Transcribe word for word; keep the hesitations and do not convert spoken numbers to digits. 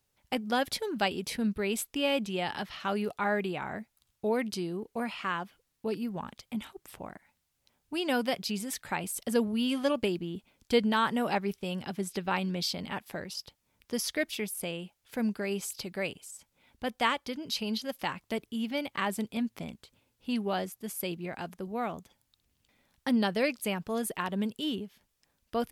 I'd love to invite you to embrace the idea of how you already are, or do, or have what you want and hope for. We know that Jesus Christ, as a wee little baby, did not know everything of his divine mission at first. The scriptures say, from grace to grace. But that didn't change the fact that even as an infant, he was the Savior of the world. Another example is Adam and Eve. Both